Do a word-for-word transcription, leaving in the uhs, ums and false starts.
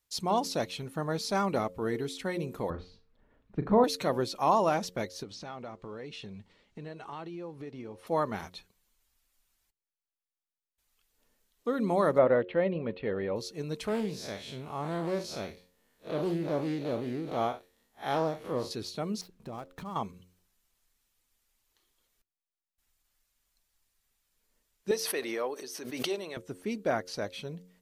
Small section from our Sound Operators training course. The course covers all aspects of sound operation in an audio-video format. Learn more about our training materials in the training section on our website, w w w dot alecprosystems dot com. This video is the beginning of the feedback section